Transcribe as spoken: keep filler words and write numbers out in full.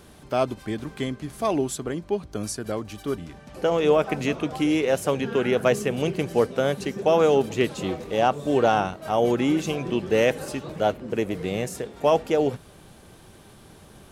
O deputado Pedro Kemp falou sobre a importância da auditoria. Então, eu acredito que essa auditoria vai ser muito importante. Qual é o objetivo? É apurar a origem do déficit da Previdência, qual que é o